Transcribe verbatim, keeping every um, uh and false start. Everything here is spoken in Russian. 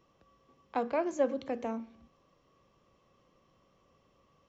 а как зовут кота